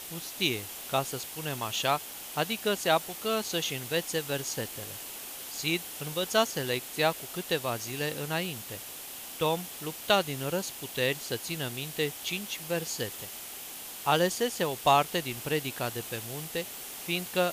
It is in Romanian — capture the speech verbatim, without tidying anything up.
pustie, ca să spunem așa, adică se apucă să-și învețe versetele. Sid învățase lecția cu câteva zile înainte. Tom lupta din răsputeri să țină minte cinci versete. Alesese o parte din predica de pe munte, fiindcă